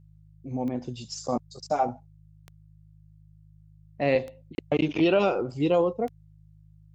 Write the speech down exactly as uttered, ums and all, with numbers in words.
um momento de descanso, sabe? É, e aí vira, vira outra.